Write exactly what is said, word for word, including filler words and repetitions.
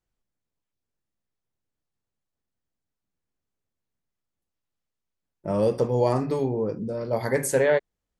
اه طب هو عنده ده لو حاجات سريعة؟